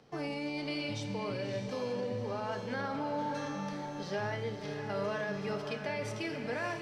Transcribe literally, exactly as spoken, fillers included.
Мы лишь поэту одному жаль воробьев китайских брать.